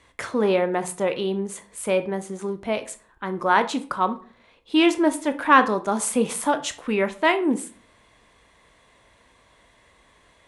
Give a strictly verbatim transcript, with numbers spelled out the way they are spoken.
"Clare, Mister Ames," said Missus Lupex, "I'm glad you've come. Here's Mister Cradle does say such queer things."